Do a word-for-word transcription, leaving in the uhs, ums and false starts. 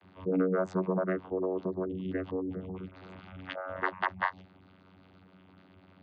犬がそこまでこの男に入れ込んでおる。